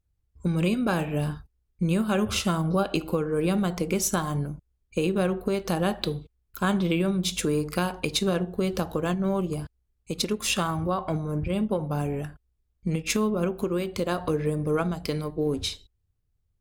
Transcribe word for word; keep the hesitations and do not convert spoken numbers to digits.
Omurembarara niyo harikushangwa ikorero ry'amate g'esaano ei barikweta Rato kandi riri omu kicweka eki barikweta Koranorya ekirikushangwa omu rurembo mbarara nikyo barikurwetera orurembo rw'amate n'obwoki.